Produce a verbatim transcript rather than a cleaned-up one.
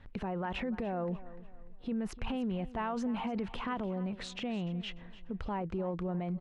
If I let her go, he must pay me a thousand head of cattle in exchange, replied the old woman.